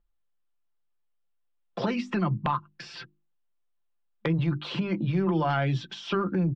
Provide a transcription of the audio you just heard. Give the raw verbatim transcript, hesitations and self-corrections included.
placed in a box, and you can't utilize certain